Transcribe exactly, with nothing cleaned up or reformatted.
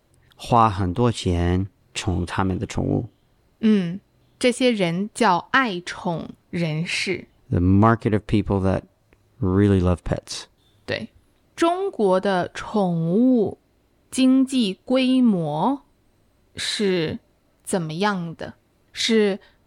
花很多钱宠他们的宠物。嗯，这些人叫爱宠人士。The market of people that really love pets. 对，中国的宠物经济规模是怎么样的？是